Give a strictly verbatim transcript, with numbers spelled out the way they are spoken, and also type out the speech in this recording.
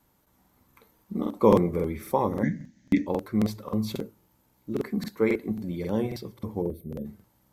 Not going very far, the alchemist answered, looking straight into the eyes of the horseman.